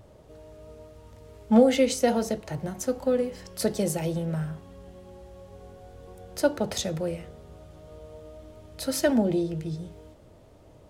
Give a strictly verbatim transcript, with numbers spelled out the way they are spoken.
Můžeš se ho zeptat na cokoliv, co tě zajímá. Co potřebuje? Co se mu líbí?